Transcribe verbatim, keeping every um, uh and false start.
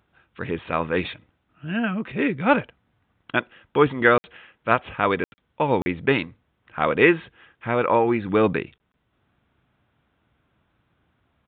for his salvation. Yeah, okay, got it. And boys and girls, that's how it has always been. How it is, how it always will be.